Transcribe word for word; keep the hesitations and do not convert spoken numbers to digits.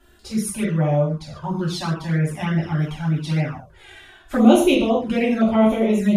to Skid Row, to homeless shelters, and the L A County Jail. For most people, getting to MacArthur is an